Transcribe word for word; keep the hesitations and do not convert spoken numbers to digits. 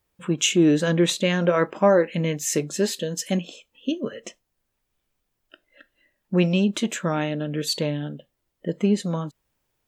if we choose, understand our part in its existence and heal it. We need to try and understand that these monsters